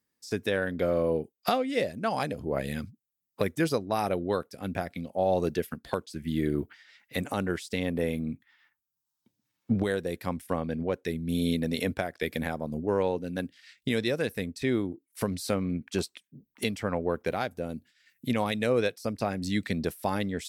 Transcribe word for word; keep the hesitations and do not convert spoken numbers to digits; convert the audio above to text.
sit there and go, oh yeah, no, I know who I am. Like there's a lot of work to unpacking all the different parts of you and understanding where they come from and what they mean and the impact they can have on the world. And then, you know, the other thing too, from some just internal work that I've done, you know, I know that sometimes you can define your